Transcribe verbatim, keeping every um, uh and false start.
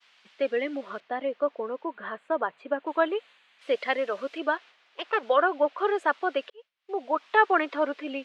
ଯେତେବେଳେ ମୁଁ ହତାର ଏକ କୋଣକୁ ଘାସ ବାଛିବାକୁ ଗଲି, ସେଠାରେ ରହୁଥିବା ଏକ ବଡ଼ ଗୋଖର ସାପ ଦେଖି ମୁଁ ଗୋଟା ପଣି ଥରୁଥିଲି।